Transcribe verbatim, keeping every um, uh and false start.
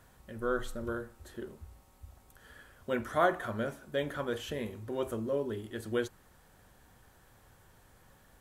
in verse number two. When pride cometh, then cometh shame, but with the lowly is wisdom.